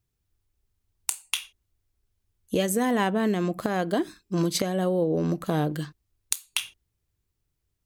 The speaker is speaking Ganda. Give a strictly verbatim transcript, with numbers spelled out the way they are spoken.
Yazaala abaana mukaaga mu mukyala we ow'omukaaga.